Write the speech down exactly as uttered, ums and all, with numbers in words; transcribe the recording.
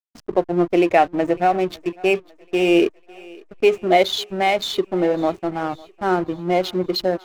Desculpa por não ter ligado, mas eu realmente fiquei porque, porque isso mexe, mexe com o meu emocional, sabe? Mexe, me deixa